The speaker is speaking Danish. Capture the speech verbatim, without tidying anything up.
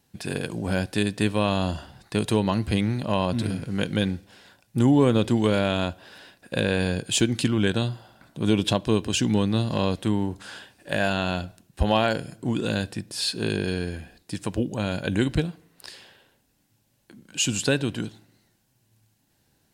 Det, uha, det, det, var, det, det var mange penge, og det, mm. men, men nu, når du er øh, sytten kilo lettere, det var det, du tabte på, på syv måneder, og du er på vej ud af dit, øh, dit forbrug af, af lykkepiller, synes du stadig, det var dyrt?